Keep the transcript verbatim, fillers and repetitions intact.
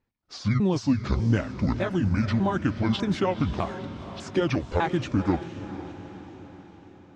Seamlessly connect with every major marketplace and shopping cart. Schedule package pickup